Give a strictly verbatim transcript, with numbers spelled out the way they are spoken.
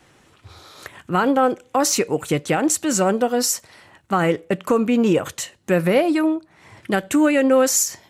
Wandern ist ja auch etwas ganz Besonderes, weil es kombiniert Bewegung, Naturgenuss,